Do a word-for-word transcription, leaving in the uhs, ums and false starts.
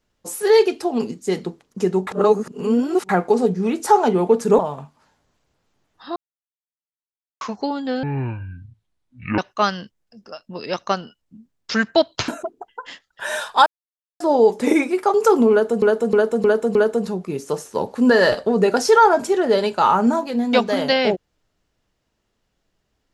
쓰레기통 이제 놓, 이게 놓고 음, 밟고서 유리창을 열고 들어. 그거는 음, 약간, 그러니까 뭐 약간 불법, 그래서 되게 깜짝 놀랐던 놀랐던 놀랐던 놀랐던 놀랐던 적이 있었어. 근데 어, 내가 싫어하는 티를 내니까 안 하긴 야, 했는데 어, 근데